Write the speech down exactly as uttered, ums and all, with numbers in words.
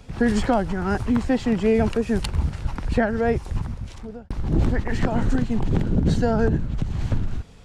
We just caught a giant. He's fishing a jig, I'm fishing a chatterbait. We just caught a freaking stud.